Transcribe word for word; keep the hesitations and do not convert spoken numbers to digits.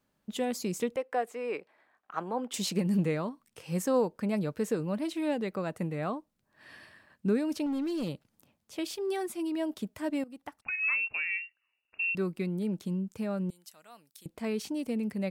할 수 있을 때까지 안 멈추시겠는데요? 계속 그냥 옆에서 응원해 주셔야 될 것 같은데요. 노용식 님이 칠십 년생이면 기타 배우기 딱. 노규님, 김태원님처럼 기타의 신이 되는 그날